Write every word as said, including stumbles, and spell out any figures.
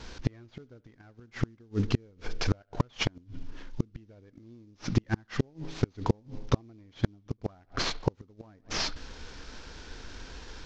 The answer that the average reader would give to that question would be that it means the actual physical domination of the blacks over the whites.